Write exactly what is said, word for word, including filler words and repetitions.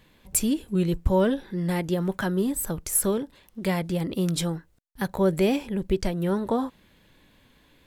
T, Willy Paul, Nadia Mukami, Sauti Sol, Guardian Angel. Akodhe, Lupita Nyong'o,